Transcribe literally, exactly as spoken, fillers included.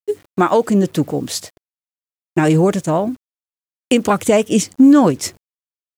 maar ook in de toekomst. Nou, je hoort het al. In praktijk is nooit